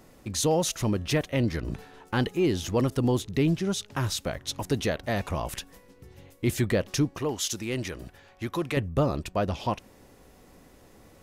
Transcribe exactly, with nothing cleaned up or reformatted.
exhaust from a jet engine and is one of the most dangerous aspects of the jet aircraft. If you get too close to the engine, you could get burnt by the hot